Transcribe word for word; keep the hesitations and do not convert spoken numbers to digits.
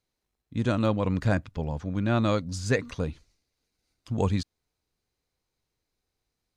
You don't know what I'm capable of. And we now know exactly what he's